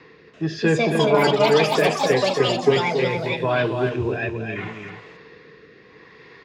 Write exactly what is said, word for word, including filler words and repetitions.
This circle provides direct access to the west end via Woodville Avenue.